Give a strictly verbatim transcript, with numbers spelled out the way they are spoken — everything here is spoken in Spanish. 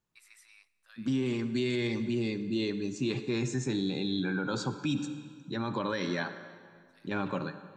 Y sí, sí, estoy Bien, bien, bien, bien, bien. Sí, es que ese es el, el oloroso Pit. Ya me acordé, ya. Sí, Ya me acordé.